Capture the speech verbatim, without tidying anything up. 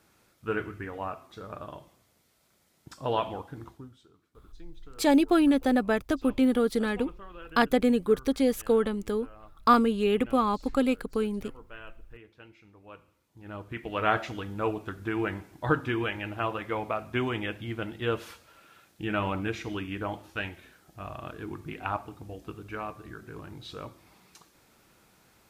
that it would be a lot, uh, a lot more conclusive. But it seems to చనిపోయిన తన భర్త పుట్టినరోజు నాడు అతడిని గుర్తు చేసుకోవడంతో ఆమె ఏడుపు ఆపుకోలేకపోయింది. You know, people that actually know what they're doing are doing and how they go about doing it, even if, you know, initially you don't think uh, it would be applicable to the job that you're doing. So